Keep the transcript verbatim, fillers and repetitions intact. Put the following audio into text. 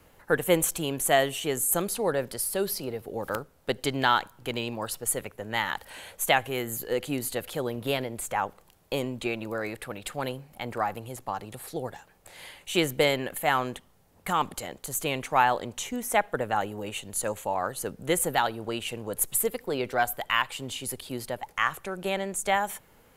Her defense team says she has some sort of dissociative order, but did not get any more specific than that. Stout is accused of killing Gannon Stout in January of twenty twenty and driving his body to Florida. She has been found competent to stand trial in two separate evaluations so far. So this evaluation would specifically address the actions she's accused of after Gannon's death.